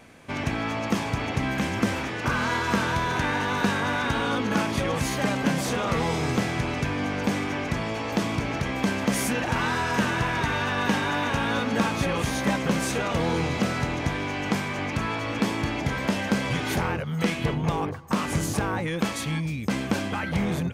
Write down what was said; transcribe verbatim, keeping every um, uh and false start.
By using